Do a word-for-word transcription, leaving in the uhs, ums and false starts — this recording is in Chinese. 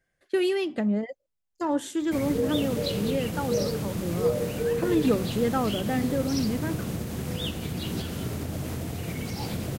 就因为感觉教师这个东西它没有职业道德考核，他们有职业道德，但是这个东西没法考。